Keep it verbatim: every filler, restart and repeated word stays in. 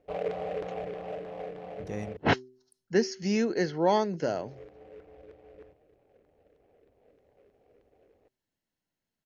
Game. This view is wrong, though.